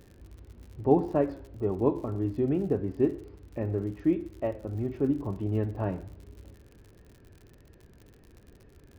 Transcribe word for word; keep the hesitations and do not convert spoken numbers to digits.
both sides will work on resuming the visit and the retreat at a mutually convenient time